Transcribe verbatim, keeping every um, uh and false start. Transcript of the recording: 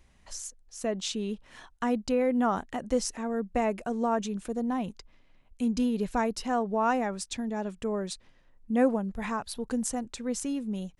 "Yes," said she, "I dare not at this hour beg a lodging for the night. Indeed, if I tell why I was turned out of doors, no one perhaps will consent to receive me.